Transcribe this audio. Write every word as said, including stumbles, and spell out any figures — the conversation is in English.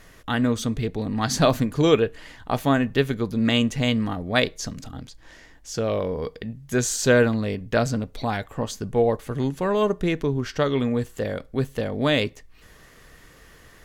I know some people, and myself included, I find it difficult to maintain my weight sometimes. So this certainly doesn't apply across the board for for a lot of people who are struggling with their with their weight.